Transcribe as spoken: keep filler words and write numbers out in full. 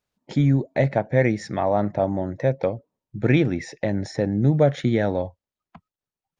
Kiu ekaperis malantaŭ monteto, brilis en sennuba ĉielo.